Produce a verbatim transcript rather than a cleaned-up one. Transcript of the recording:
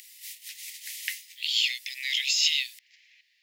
Ёбаный Россия.